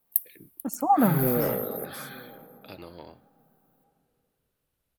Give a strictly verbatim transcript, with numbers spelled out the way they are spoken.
そうなんですね。もう、あの